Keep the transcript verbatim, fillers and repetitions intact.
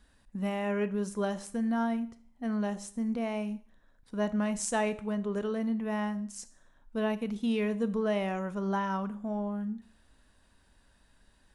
There it was less than night and less than day, so that my sight went little in advance, but I could hear the blare of a loud horn.